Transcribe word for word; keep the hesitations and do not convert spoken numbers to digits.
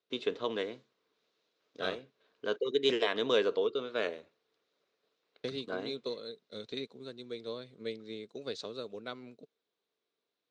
ty truyền thông đấy. Đấy, Ờ. là tôi cứ đi làm đến mười giờ tối tôi mới về. Thế thì cũng Đấy. như tôi, ờ, thế thì cũng gần như mình thôi. Mình thì cũng phải sáu giờ bốn năm cũng